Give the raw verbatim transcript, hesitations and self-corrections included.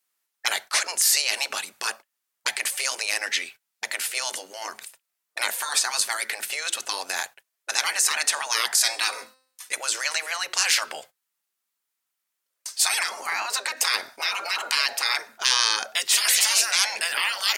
And I couldn't see anybody, but I could feel the energy. I could feel the warmth. And at first I was very confused with all that. But then I decided to relax, and um, it was really, really pleasurable. So, you know, it was a good time. Not a, not a bad time. Uh, it just doesn't end. I don't like